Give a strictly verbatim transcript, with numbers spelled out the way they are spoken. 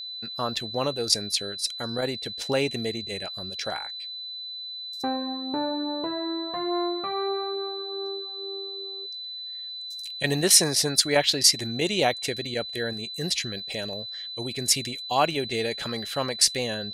onto one of those inserts, I'm ready to play the MIDI data on the track. And in this instance, we actually see the MIDI activity up there in the instrument panel, but we can see the audio data coming from Xpand